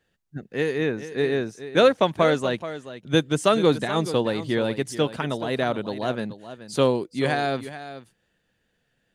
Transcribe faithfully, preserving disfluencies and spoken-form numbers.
It is. It is. The other fun part is like the the sun goes down so late here. Like it's still kind of light out at eleven. So you have